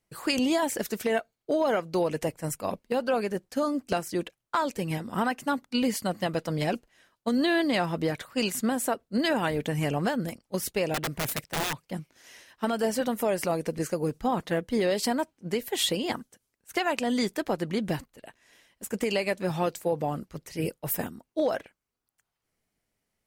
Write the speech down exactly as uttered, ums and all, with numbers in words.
skiljas efter flera år av dåligt äktenskap. Jag har dragit ett tungt lass och gjort allting hemma. Han har knappt lyssnat när jag bett om hjälp. Och nu när jag har begärt skilsmässa, nu har han gjort en hel omvändning och spelar den perfekta maken. Han har dessutom föreslagit att vi ska gå i parterapi och jag känner att det är för sent. Ska jag verkligen lita på att det blir bättre? Jag ska tillägga att vi har två barn på tre och fem år.